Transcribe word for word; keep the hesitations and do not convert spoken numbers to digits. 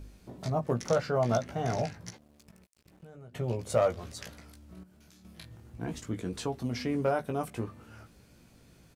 an upward pressure on that panel, and then the two outside ones. Next, we can tilt the machine back enough to